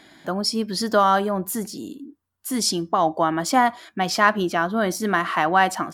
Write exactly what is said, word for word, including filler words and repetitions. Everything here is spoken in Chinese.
东西不是都要用自己自行报关吗？现在买虾皮，假如说你是买海外厂